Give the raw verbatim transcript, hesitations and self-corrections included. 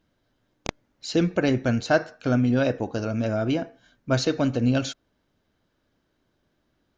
Sempre he pensat que la millor època de la meva àvia va ser quan tenia el seu